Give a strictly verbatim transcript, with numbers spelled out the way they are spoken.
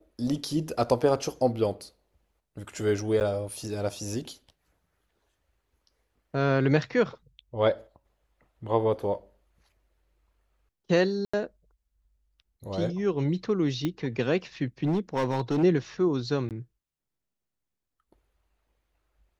liquide à température ambiante. Vu que tu veux jouer à la, au phys- à la physique. Euh, le mercure. Ouais, bravo à toi. Quelle Ouais. figure mythologique grecque fut punie pour avoir donné le feu aux hommes?